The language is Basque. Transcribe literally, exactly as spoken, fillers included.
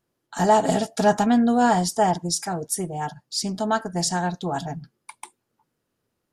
Halaber, tratamendua ez da erdizka utzi behar, sintomak desagertu arren.